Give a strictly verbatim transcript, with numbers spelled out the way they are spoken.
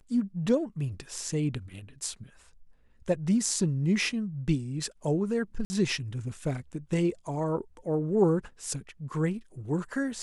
"You don't mean to say," demanded Smith, "that these Sanusian bees owe their position to the fact that they are or were such great workers?"